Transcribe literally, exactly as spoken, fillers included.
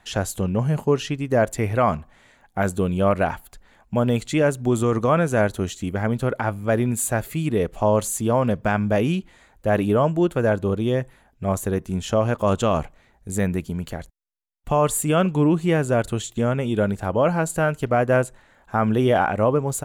شصت و نه خورشیدی در تهران از دنیا رفت. مانکجی از بزرگان زرتشتی و همینطور اولین سفیر پارسیان بمبئی در ایران بود و در دوره ناصرالدین شاه قاجار زندگی می‌کرد. پارسیان گروهی از زرتشتیان ایرانی تبار هستند که بعد از حمله اعراب